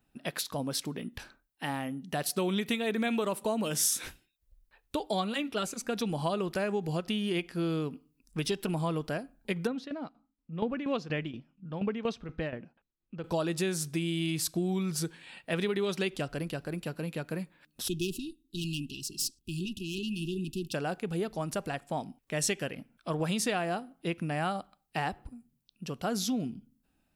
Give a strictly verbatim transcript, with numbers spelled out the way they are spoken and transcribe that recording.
ex-commerce student, and that's the only thing I remember of commerce. तो online classes का जो माहौल होता है वो बहुत ही एक विचित्र माहौल होता है. एकदम से ना nobody was ready, nobody was prepared. The colleges, the schools, everybody was like क्या करें क्या करें क्या करें क्या करें. So therefore ऑनलाइन क्लासेस पहले ट्रायल एंड एरर मेथड चला कि भैया कौन सा प्लेटफॉर्म कैसे करें, और वहीं से आया एक नया ऐप जो था Zoom.